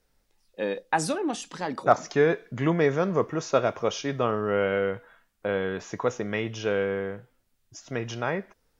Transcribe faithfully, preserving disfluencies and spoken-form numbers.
Euh, Azul, moi, je suis prêt à le croire. Parce que Gloomhaven va plus se rapprocher d'un... Euh, euh, c'est quoi, c'est Mage... Euh... C'est-tu Mage Knight?